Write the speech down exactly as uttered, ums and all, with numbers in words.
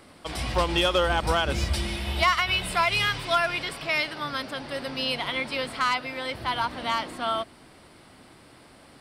from the other apparatus? Yeah, I mean, starting on floor, we just carried the momentum through the meet. The energy was high. We really fed off of that, so.